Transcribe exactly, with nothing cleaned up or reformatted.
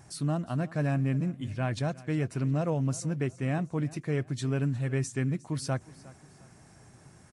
sunan ana kalemlerinin ihracat ve yatırımlar olmasını bekleyen politika yapıcıların heveslerini kursak.